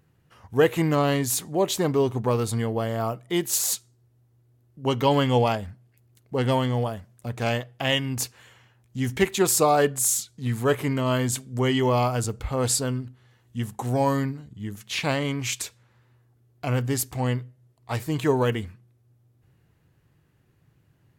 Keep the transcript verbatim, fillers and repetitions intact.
Recognize, watch The Umbilical Brothers on your way out. It's, we're going away. We're going away, okay? And you've picked your sides. You've recognized where you are as a person. You've grown. You've changed. And at this point, I think you're ready.